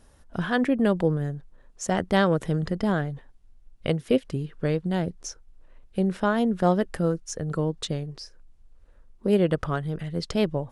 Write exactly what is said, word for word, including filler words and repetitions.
A hundred noblemen sat down with him to dine, and fifty brave knights, in fine velvet coats and gold chains, waited upon him at his table.